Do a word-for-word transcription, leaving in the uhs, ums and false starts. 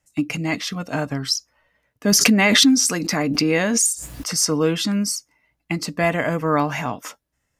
and connection with others. Those connections lead to ideas, to solutions, and to better overall health.